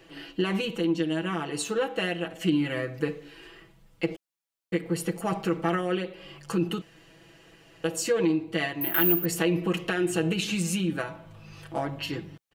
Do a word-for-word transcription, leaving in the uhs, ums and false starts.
la vita in generale sulla terra finirebbe. E per queste quattro parole, con tutte le azioni interne, hanno questa importanza decisiva oggi.